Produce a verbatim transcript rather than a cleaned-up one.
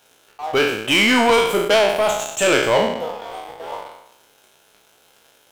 But do you work for Belfast Telecom?